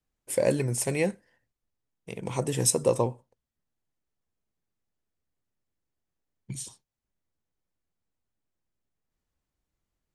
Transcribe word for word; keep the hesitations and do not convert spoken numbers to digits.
في اقل من ثانيه، يعني محدش هيصدق طبعا.